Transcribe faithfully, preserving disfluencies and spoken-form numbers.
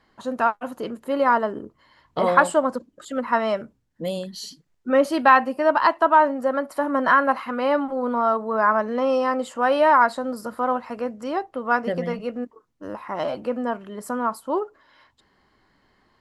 عشان تعرفي تقفلي على ال- اه. الحشوة ما تخرجش من الحمام. ماشي. ماشي. بعد كده بقى طبعا زي ما انت فاهمة نقعنا الحمام ون- وعملناه يعني شوية عشان الزفارة والحاجات ديت. وبعد كده تمام. جبنا الح... جبنا لسان العصفور.